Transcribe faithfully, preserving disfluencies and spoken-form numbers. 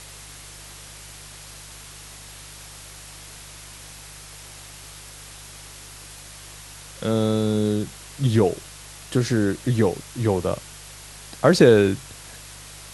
呃，有，就是有有的，而且